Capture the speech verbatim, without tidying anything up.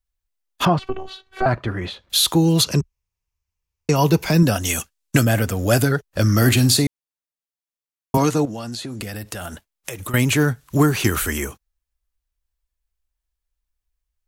Hospitals, factories, schools, and they all depend on you, no matter the weather, emergency, or the ones who get it done. At Grainger, we're here for you.